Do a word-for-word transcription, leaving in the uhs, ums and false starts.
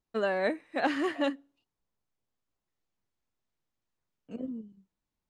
Hello. Mm.